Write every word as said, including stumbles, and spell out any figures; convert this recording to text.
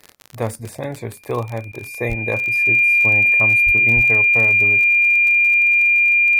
Thus the sensors still have the same deficits when it comes to interoperability.